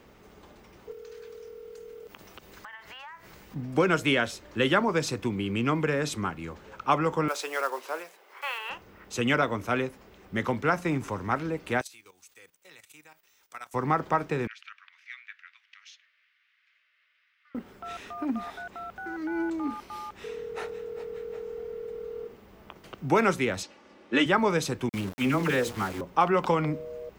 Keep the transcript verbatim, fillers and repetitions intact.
Buenos días. Buenos días. Le llamo de Setumi. Mi nombre es Mario. ¿Hablo con la señora González? Sí. Señora González, me complace informarle que ha sido usted elegida para formar parte de nuestra promoción de productos. Buenos días. Le llamo de Setumi. Mi nombre es Mario. Hablo con...